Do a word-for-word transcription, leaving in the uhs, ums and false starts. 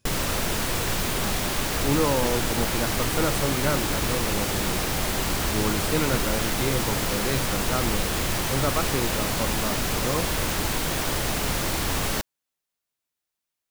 Uno, como que las personas son dinámicas, ¿no? Como que evolucionan a través del tiempo, progresan, cambian, son capaces de transformarse, ¿no?